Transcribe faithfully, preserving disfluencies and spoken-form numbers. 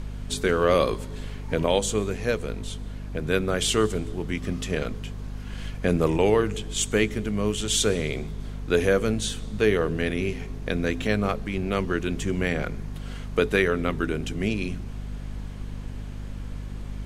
thereof, and also the heavens, and then thy servant will be content. And the Lord spake unto Moses, saying, The heavens, they are many, and they cannot be numbered unto man, but they are numbered unto me,